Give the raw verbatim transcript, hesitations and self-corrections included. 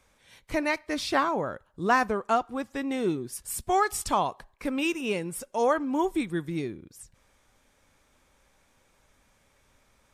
Connect the Shower, lather up with the news, sports talk, comedians, or movie reviews.